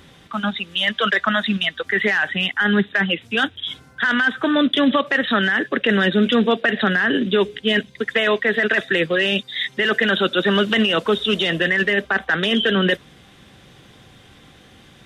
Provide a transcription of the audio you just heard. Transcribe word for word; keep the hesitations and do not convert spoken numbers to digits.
reconocimiento, un reconocimiento que se hace a nuestra gestión, jamás como un triunfo personal, porque no es un triunfo personal. Yo creo que es el reflejo de, de lo que nosotros hemos venido construyendo en el departamento, en un departamento